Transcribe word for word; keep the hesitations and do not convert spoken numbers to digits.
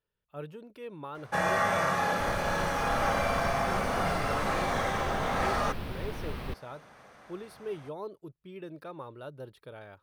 अर्जुन के मानहानि नए सेट के साथ पुलिस में यौन उत्पीड़न का मामला दर्ज कराया।